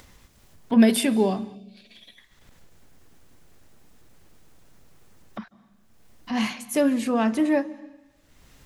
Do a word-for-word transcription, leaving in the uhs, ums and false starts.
我没去过。哎，就是说啊，就是